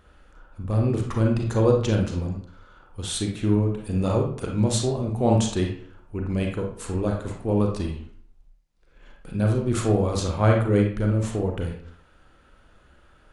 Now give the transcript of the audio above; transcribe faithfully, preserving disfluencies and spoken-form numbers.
A band of twenty coloured gentlemen was secured in the hope that muscle and quantity would make up for lack of quality. But never before has a high-grade pianoforte